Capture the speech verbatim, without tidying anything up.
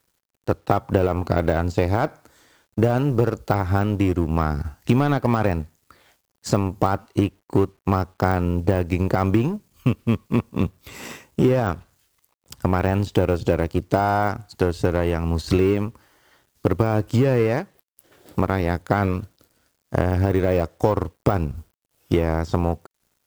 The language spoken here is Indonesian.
tetap dalam keadaan sehat, dan bertahan di rumah. Gimana kemarin? Sempat ikut makan daging kambing? Ya, kemarin saudara-saudara kita, saudara-saudara yang muslim, berbahagia ya, merayakan eh, Hari Raya Korban. Ya, semoga